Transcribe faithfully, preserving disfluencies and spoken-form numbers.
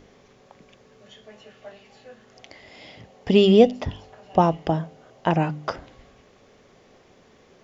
привет папа рак